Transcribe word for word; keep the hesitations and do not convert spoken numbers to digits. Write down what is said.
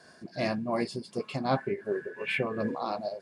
and noises that cannot be heard. It will show them on a